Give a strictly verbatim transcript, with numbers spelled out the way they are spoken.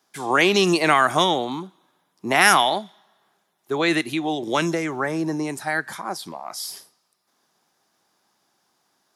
reigning in our home now the way that he will one day reign in the entire cosmos.